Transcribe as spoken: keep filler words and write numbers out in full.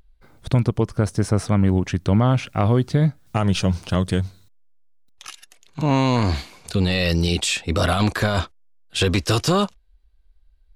V tomto podcaste sa s vami lúči Tomáš, ahojte. A Mišo, čaute. Mm, tu nie je nič, iba rámka. Že by toto?